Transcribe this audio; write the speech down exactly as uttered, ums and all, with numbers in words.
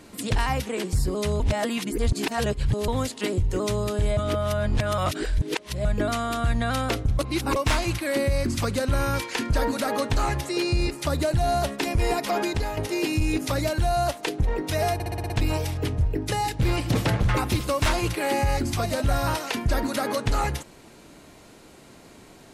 See I grace, so I leave this stage, hello, go straight, oh yeah, no, no, no, no. If I go migrate for your love, Jagoda go dirty for your love. Maybe I can be dirty for your love, baby, baby. I feel to migrate for your love, Jagoda go dirty.